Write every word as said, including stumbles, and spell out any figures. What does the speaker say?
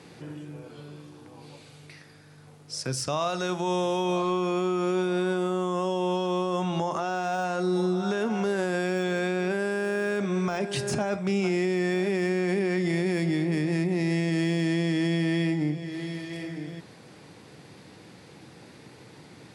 سه سال و معلم مکتبی